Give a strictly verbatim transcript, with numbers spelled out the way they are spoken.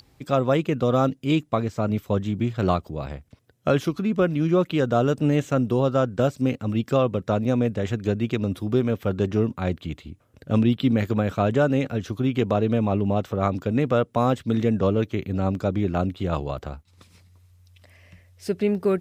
कार्रवाई के दौरान एक पाकिस्तानी फौजी भी हलाक हुआ है। अल-शुक्री पर न्यूयॉर्क की अदालत ने सन दो हज़ार दस में अमेरिका और बरतानिया में दहशतगर्दी के मंसूबे में फर्द जुर्म आयद की थी। अमरीकी महकमा खारजा ने अल-शुक्री के बारे में मालूमात फराहम करने पर पाँच मिलियन डॉलर के इनाम का भी ऐलान किया हुआ था। Supreme court